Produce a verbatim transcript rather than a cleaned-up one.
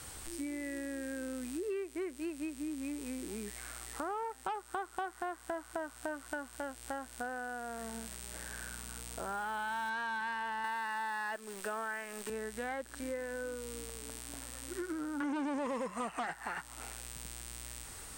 you. Ha ha ha ha ha ha ha ha ha ha. I'm going to get you.